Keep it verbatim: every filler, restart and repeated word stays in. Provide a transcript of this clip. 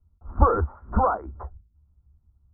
First strike.